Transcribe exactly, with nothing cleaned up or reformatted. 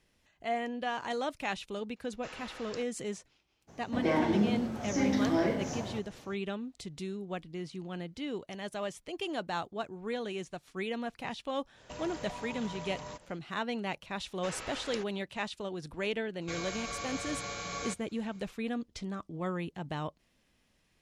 And uh, I love cash flow because what cash flow is, is that money coming in every month that gives you the freedom to do what it is you want to do. And as I was thinking about what really is the freedom of cash flow, one of the freedoms you get from having that cash flow, especially when your cash flow is greater than your living expenses, is that you have the freedom to not worry about